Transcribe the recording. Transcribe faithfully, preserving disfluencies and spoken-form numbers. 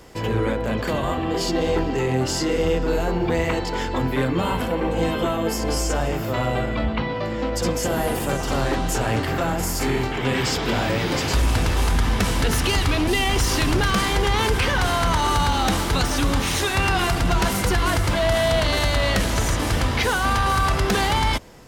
Der Rap, dann komm, ich nehm dich eben mit und wir machen hier raus ne Cypher. Zum Zeitvertreib, zeig, was übrig bleibt. Es geht mir nicht in meinen Kopf, was du für ein Bastard bist. Komm mit!